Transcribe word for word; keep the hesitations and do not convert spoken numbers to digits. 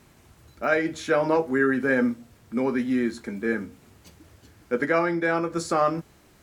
Age shall not weary them, nor the years condemn. At the going down of the sun,